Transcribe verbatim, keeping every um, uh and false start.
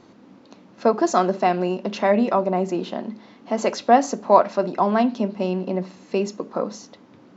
Focus on the Family, a charity organisation, has expressed support for the online campaign in a Facebook post.